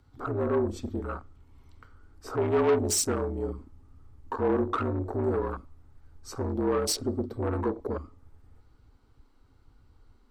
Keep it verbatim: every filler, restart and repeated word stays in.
평화로우시리라. 성령을 믿사오며 거룩한 공회와 성도와 서로 교통하는 것과